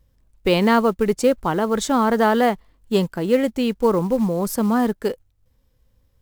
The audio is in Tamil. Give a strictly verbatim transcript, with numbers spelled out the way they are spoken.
பேனாவ பிடிச்சே பல வருஷம் ஆறதால என் கையெழுத்து இப்போ ரொம்ப மோசமா இருக்கு.